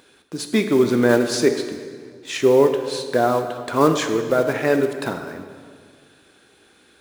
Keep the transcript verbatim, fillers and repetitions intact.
The speaker was a man of sixty, short, stout, tonsured by the hand of time.